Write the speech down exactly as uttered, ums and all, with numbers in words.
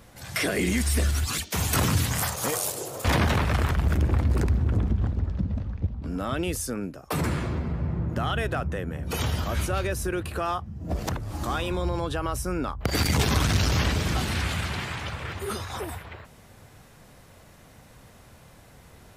返り討ちだ。え、何すんだ。誰だてめえ。カツアゲする気か。買い物の邪魔すんな。